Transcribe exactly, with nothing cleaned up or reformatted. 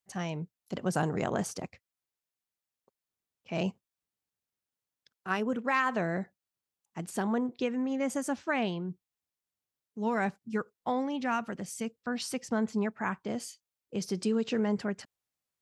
time that it was unrealistic. Okay. I would rather, had someone given me this as a frame, Laura, your only job for the six, first six months in your practice is to do what your mentor